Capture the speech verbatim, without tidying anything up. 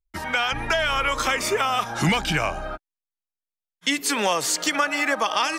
なんだよあの会社。フマキラ。いつもは隙間にいれば安